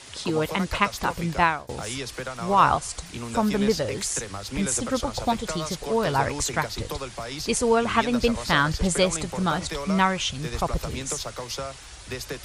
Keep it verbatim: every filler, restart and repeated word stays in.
cured and packed up in barrels, whilst, from the livers, considerable quantities of oil are extracted, this oil having been found possessed of the most nourishing properties.